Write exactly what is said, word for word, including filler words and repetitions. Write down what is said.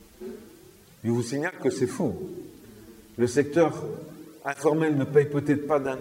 Je vous signale que c'est faux. Le secteur informel ne paye peut-être pas d'un